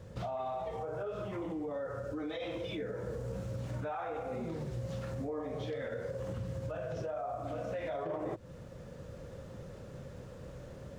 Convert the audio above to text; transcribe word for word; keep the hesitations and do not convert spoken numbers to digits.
Uh, for those of you who are remain here, valiantly warming chairs, let's uh, let's take our own.